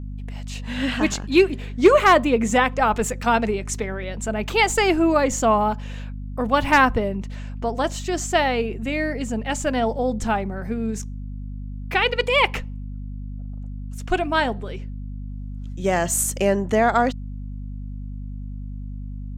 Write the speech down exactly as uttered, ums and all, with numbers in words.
bitch. Which you you had the exact opposite comedy experience, and I can't say who I saw or what happened, but let's just say there is an S N L old-timer who's kind of a dick. Let's put it mildly. Yes, and there are